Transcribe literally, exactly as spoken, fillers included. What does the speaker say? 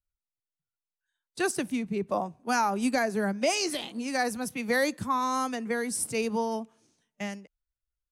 Just a few people. Wow, you guys are amazing. You guys must be very calm and very stable. And